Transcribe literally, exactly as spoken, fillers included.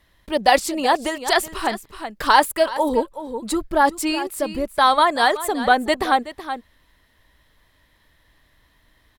ਪ੍ਰਦਰਸ਼ਨੀਆਂ ਦਿਲਚਸਪ ਹਨ, ਖ਼ਾਸਕਰ ਉਹ ਜੋ ਪ੍ਰਾਚੀਨ ਸਭਿਅਤਾਵਾਂ ਨਾਲ ਸਬੰਧਿਤ ਹਨ।